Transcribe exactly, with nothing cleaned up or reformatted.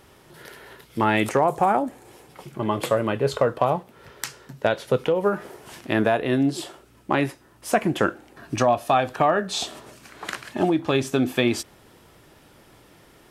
My draw pile, I'm sorry, my discard pile, that's flipped over, and that ends my second turn. Draw five cards, and we place them face